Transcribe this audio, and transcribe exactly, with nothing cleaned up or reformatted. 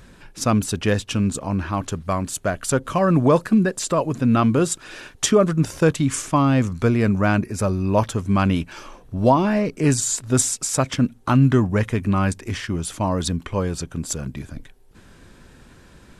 some suggestions on how to bounce back. So, Karen, welcome. Let's start with the numbers. two hundred thirty-five billion rand is a lot of money. Why is this such an under-recognized issue as far as employers are concerned, do you think?